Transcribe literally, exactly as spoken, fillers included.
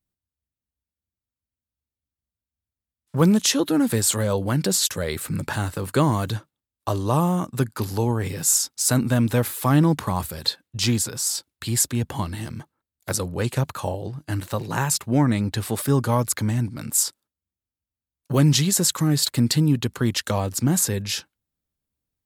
When the children of Israel went astray from the path of God, Allah the Glorious sent them their final prophet, Jesus, peace be upon him, as a wake-up call and the last warning to fulfill God's commandments. When Jesus Christ continued to preach God's message,